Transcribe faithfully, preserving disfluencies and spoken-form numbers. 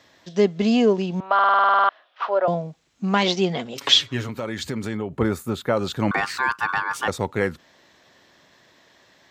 de abril e maio foram mais dinâmicos. E a juntar isto temos ainda o preço das casas que não é só crédito.